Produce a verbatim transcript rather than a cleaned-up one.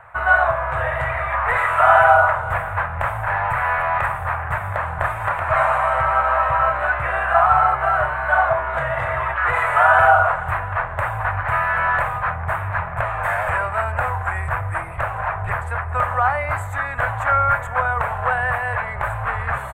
Picks up the rice in a church where a wedding's been.